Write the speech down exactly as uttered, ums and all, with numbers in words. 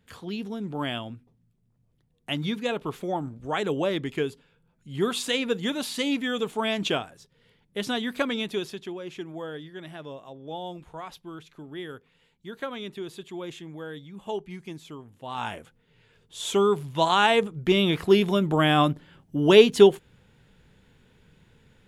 Cleveland Brown, and you've got to perform right away because you're saving, you're the savior of the franchise. It's not you're coming into a situation where you're going to have a, a long, prosperous career. You're coming into a situation where you hope you can survive. Survive being a Cleveland Brown. Wait till